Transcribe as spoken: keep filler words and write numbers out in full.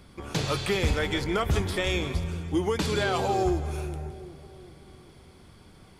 Again, like it's nothing changed. We went through that whole